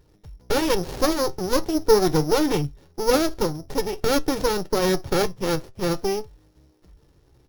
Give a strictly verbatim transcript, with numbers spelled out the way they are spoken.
I am so looking forward to learning. Welcome to the Authors on Fire podcast, Kathy.